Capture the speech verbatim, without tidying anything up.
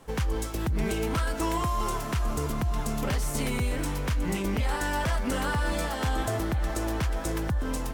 Не могу, прости меня, родная.